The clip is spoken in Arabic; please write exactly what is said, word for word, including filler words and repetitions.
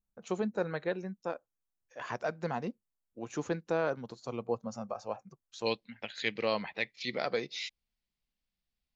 تشوف انت المجال اللي انت هتقدم عليه، وتشوف انت المتطلبات مثلا بقى، سواء عندك كورسات، محتاج خبره، محتاج في بقى بقى